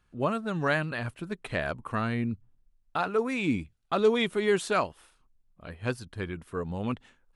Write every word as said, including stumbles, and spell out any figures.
One of them ran after the cab, crying, "A louis! A louis for yourself!" I hesitated for a moment,